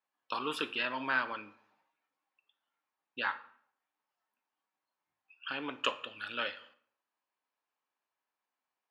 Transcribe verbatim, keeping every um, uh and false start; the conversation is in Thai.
ตอนรู้สึกแย่มากๆมันอยากให้มันจบตรงนั้นเลย